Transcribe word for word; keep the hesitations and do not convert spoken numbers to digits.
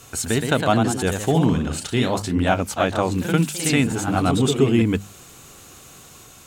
des Weltverbandes der Phonoindustrie aus dem Jahre zweitausendfünfzehn ist Nana Mouskouri mit